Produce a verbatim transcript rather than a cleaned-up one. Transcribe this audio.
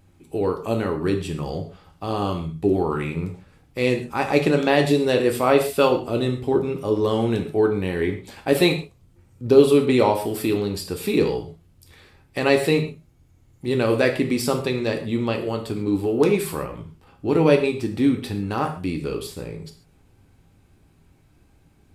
or unoriginal, um, boring. And I, I can imagine that if I felt unimportant, alone, and ordinary, I think those would be awful feelings to feel. And I think, you know, that could be something that you might want to move away from. What do I need to do to not be those things?